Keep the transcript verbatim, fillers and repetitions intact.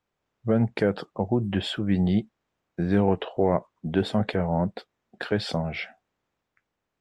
vingt-quatre route de Souvigny, zéro trois, deux cent quarante Cressanges